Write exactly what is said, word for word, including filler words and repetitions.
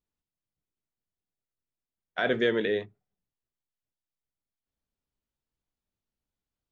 عارف يعمل ايه.